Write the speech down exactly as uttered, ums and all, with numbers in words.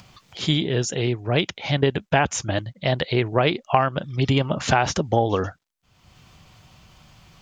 He is a right-handed batsman and a right-arm medium-fast bowler.